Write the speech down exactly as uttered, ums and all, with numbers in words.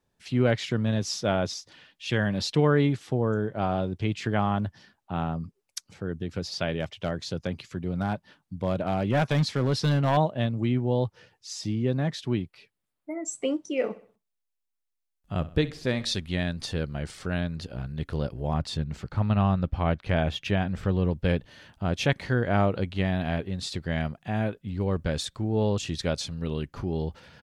few extra minutes uh, sharing a story for uh, the Patreon um, for Bigfoot Society After Dark. So thank you for doing that. But uh, yeah, thanks for listening all, and we will see you next week. Yes, thank you. Uh, big thanks again to my friend uh, Nicolette Watson for coming on the podcast, chatting for a little bit. Uh, check her out again at Instagram at Your Best School. She's got some really cool